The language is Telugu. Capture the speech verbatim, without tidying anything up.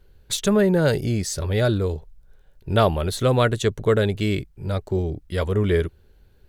కష్టమైన ఈ సమయాల్లో నా మనసులో మాట చెప్పుకోడానికి నాకు ఎవరూ లేరు.